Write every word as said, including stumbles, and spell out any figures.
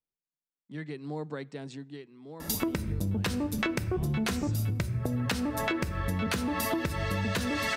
You're getting more breakdowns. You're getting more money. You're like, all of a sudden.